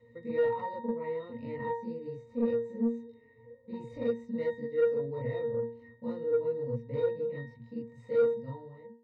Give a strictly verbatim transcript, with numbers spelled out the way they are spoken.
Reveal, I look around and I see these texts, these text messages or whatever. One of the women was begging him to keep the sex going.